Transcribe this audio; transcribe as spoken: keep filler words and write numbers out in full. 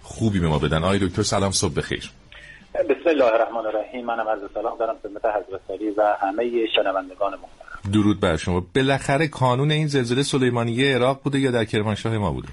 خوبی به ما بدن. آقای دکتر سلام، صبح بخیر. بسم الله الرحمن الرحیم. منم عرض سلام دارم خدمت حضرت علی و همه شنوندگان محترم. درود بر شما. بالاخره کانون این زلزله سلیمانیه عراق بوده یا در کرمانشاه ما بوده؟